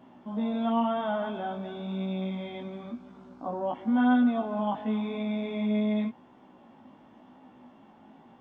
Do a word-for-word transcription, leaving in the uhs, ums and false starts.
العالمين الرحمن الرحيم